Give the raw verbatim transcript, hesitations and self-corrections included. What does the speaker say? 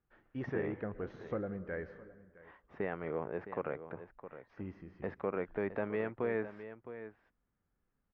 y se dedican pues solamente a eso. Sí, amigo, es correcto. Sí, sí, sí. Es correcto. Y también, pues,